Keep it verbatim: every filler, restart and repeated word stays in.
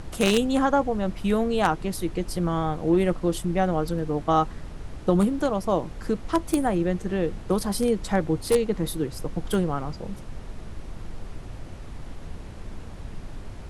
개인이 하다 보면 비용이 아낄 수 있겠지만 오히려 그걸 준비하는 와중에 너가 너무 힘들어서 그 파티나 이벤트를 너 자신이 잘 못 즐기게 될 수도 있어. 걱정이 많아서.